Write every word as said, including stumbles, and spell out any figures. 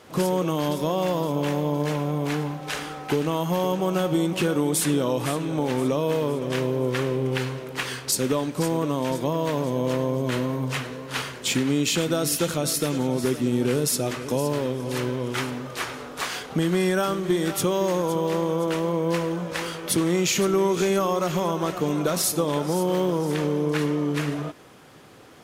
کن آقا گناهامو نبین که رو سیاهم مولا، صدام کن آقا چی میشه دست خستمو بگیره سقا، میمیرم بی تو تو این شلوغی، یاره ها مکن دستامو.